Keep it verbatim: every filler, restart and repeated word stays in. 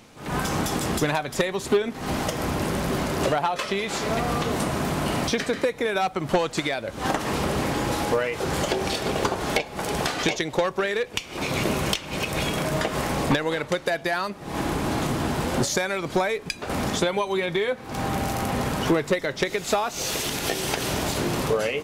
We're going to have a tablespoon of our house cheese, just to thicken it up and pull it together. Great. Just incorporate it. And then we're going to put that down the center of the plate. So then what we're going to do is we're going to take our chicken sauce. Great.